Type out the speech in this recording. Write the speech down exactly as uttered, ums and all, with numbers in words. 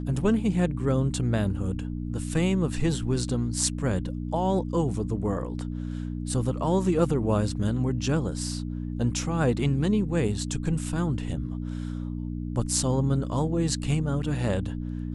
And when he had grown to manhood, the fame of his wisdom spread all over the world, so that all the other wise men were jealous, and tried in many ways to confound him. But Solomon always came out ahead,